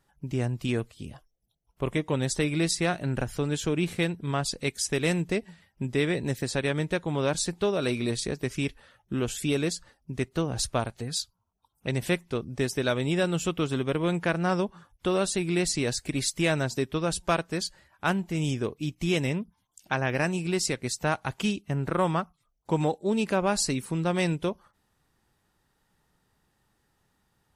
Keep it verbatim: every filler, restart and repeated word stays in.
de Antioquía. Porque con esta iglesia, en razón de su origen más excelente, debe necesariamente acomodarse toda la iglesia, es decir, los fieles de todas partes. En efecto, desde la venida a nosotros del Verbo encarnado, todas las iglesias cristianas de todas partes han tenido y tienen a la gran iglesia que está aquí en Roma como única base y fundamento